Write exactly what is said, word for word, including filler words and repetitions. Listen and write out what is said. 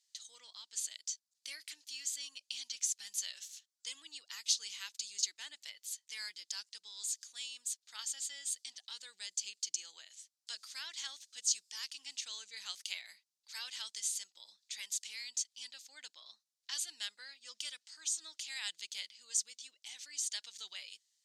Total opposite. They're confusing and expensive. Then when you actually have to use your benefits, there are deductibles, claims, processes, and other red tape to deal with. But Crowd Health puts you back in control of your healthcare. Crowd Health is simple, transparent, and affordable. As a member, you'll get a personal care advocate who is with you every step of the way.